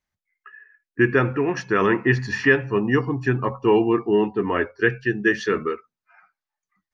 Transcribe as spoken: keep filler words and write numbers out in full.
De tentoanstelling is te sjen fan njoggentjin oktober oant en mei trettjin desimber.